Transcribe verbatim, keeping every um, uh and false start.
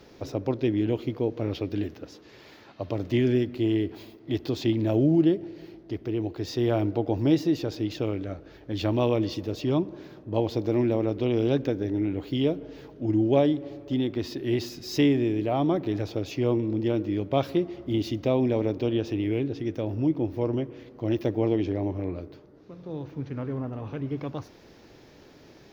pasaporte biológico para los atletas. A partir de que esto se inaugure, que esperemos que sea en pocos meses, ya se hizo la, el llamado a licitación, vamos a tener un laboratorio de alta tecnología. Uruguay tiene que, es sede de la A M A, que es la Asociación Mundial Antidopaje, y necesitaba un laboratorio a ese nivel, así que estamos muy conformes con este acuerdo que llegamos con el Lato. ¿Cuántos funcionarios van a trabajar y qué capacidad?